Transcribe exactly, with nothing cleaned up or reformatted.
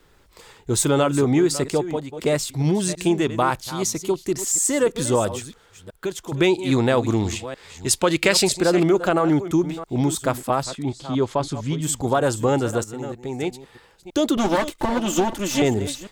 Eu sou Leonardo Leomil, esse aqui é o podcast Música em Debate e esse aqui é o terceiro episódio. Kurt Cobain e o Neo Grunge. Esse podcast é inspirado no meu canal no YouTube, o Música Fácil, em que eu faço vídeos com várias bandas da cena independente, tanto do rock como dos outros gêneros.